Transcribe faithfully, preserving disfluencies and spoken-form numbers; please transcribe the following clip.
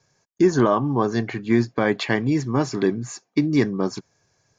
Islam was introduced by Chinese Muslims, Indian Muslims.